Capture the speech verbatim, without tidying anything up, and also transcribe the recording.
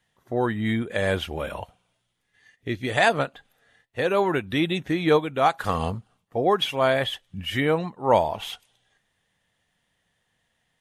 for you as well. If you haven't, head over to ddpyoga.com forward slash Jim Ross.